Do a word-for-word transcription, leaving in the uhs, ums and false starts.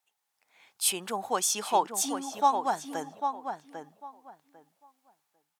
群众获悉后惊慌万分。